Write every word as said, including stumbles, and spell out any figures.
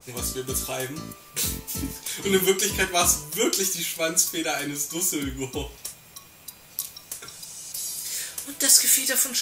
was wir betreiben. Und in Wirklichkeit war es wirklich die Schwanzfeder eines Dusselgo. Und das Gefieder von